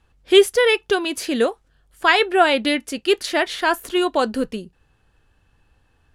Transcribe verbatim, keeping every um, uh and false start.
Hysterectomy ছিল ফাইব্রয়েডের চিকিৎসার শাস্ত্রীয় পদ্ধতি।